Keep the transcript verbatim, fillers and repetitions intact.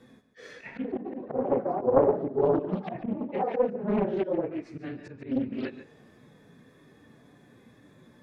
I think it doesn't feel like it's meant to be, but